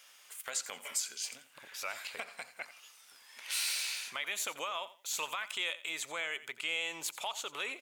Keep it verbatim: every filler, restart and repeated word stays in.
press conferences. You know? Exactly. Magnificent. Well, Slovakia is where it begins, possibly